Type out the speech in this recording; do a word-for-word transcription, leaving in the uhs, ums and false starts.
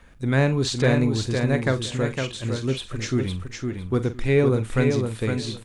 The man was standing with his neck outstretched and his lips protruding, with a pale and frenzied face.